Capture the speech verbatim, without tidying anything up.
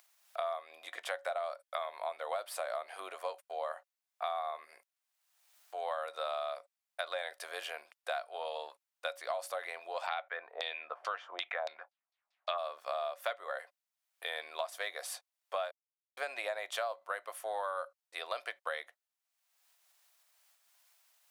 Um, you could check that out um, on their website on who to vote for um, for the Atlantic Division. That will that the All-Star Game will happen in the first weekend of uh, February in Las Vegas. But even the N H L, right before the Olympic break,